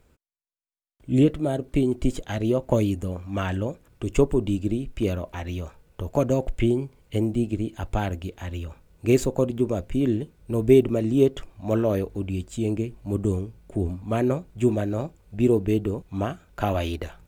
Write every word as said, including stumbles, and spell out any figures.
Liet mar piny tich ariyo koidho malo to chopo digri piero ariyo, to kodok piny en digri apar gi ariyo. Ngeso kod Jumapil nobed maliet moloyo odiechienge modong' kuom mano jumano biro bedo ma kawaida.